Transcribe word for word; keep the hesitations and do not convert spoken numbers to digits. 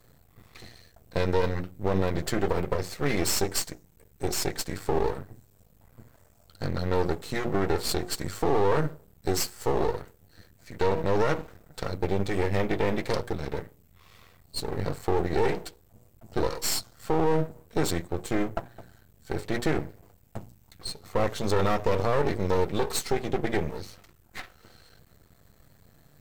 And then one hundred ninety-two divided by three is sixty, is sixty-four. And I know the cube root of sixty-four is four. If you don't know that, type it into your handy-dandy calculator. So we have forty-eight plus four is equal to fifty-two. So fractions are not that hard, even though it looks tricky to begin with.